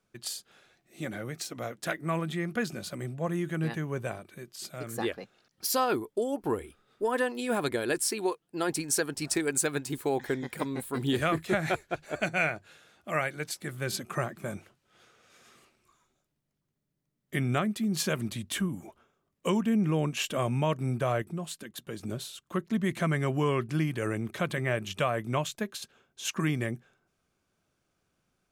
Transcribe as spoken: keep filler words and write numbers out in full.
It's, you know, it's about technology and business. I mean, what are you going to yeah. do with that? It's um, Exactly. Yeah. So, Aubrey, why don't you have a go? Let's see what nineteen seventy-two and seventy-four can come from you. Okay. All right, let's give this a crack then. In nineteen seventy-two, Odin launched our modern diagnostics business, quickly becoming a world leader in cutting-edge diagnostics, screening,